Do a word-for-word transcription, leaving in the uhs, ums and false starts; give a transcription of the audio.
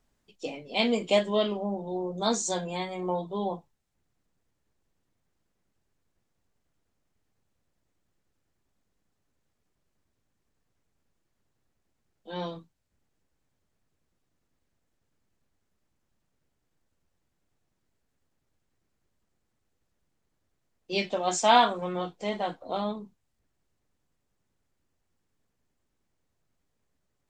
يعني اعمل جدول ونظم يعني الموضوع. اه. هي بتبقى صعبة لما قلت لك اه.